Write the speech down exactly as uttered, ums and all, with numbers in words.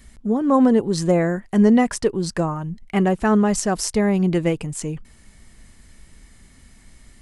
One moment it was there, and the next it was gone, and I found myself staring into vacancy.